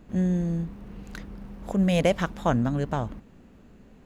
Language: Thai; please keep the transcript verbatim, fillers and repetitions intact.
อืมคุณเมย์ได้พักผ่อนบ้างหรือเปล่า